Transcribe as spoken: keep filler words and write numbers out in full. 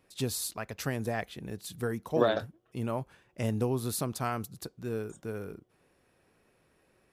It's just like a transaction. It's very cold, right. you know, and those are sometimes the, the, the,